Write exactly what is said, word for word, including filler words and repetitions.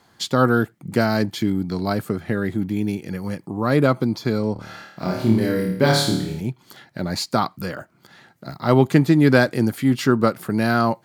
starter guide to the life of Harry Houdini, and it went right up until uh, he married Bess Houdini, and I stopped there. Uh, I will continue that in the future, but for now,